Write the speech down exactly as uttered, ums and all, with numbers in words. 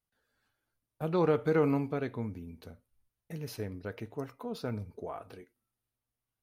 Ad ora però non pare convinta, e le sembra che qualcosa non quadri.